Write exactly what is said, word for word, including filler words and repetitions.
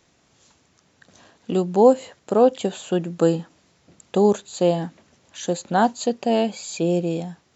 любовь против судьбы турция шестнадцатая серия